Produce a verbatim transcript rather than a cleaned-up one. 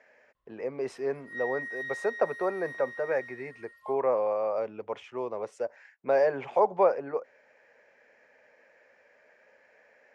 الام اس ان لو انت بس انت بتقول لي انت متابع جديد للكوره آه، لبرشلونه بس ما الحقبه